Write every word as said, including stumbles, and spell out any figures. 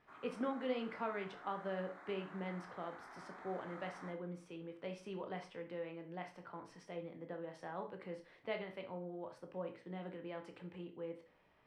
It's not going to encourage other big men's clubs to support and invest in their women's team if they see what Leicester are doing and Leicester can't sustain it in the W S L, because they're going to think, oh, well, what's the point, because we're never going to be able to compete with